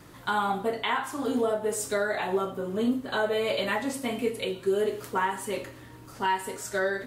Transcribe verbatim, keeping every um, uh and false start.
Um, but absolutely love this skirt. I love the length of it, and I just think it's a good classic classic skirt.